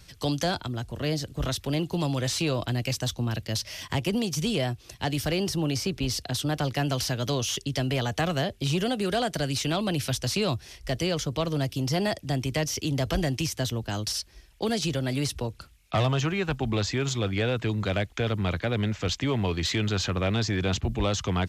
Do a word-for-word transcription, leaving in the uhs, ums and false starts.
compta amb la corresponent commemoració en aquestes comarques. Aquest migdia, a diferents municipis ha sonat el cant dels segadors i també a la tarda, Girona viurà la tradicional manifestació, que té el suport d'una quinzena d'entitats independentistes locals. Ona Girona, Lluís Poch. A la majoria de poblacions, la diada té un caràcter marcadament festiu amb audicions de sardanes i dinars populars com a